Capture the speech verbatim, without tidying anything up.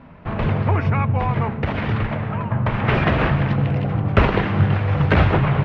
Push up on them!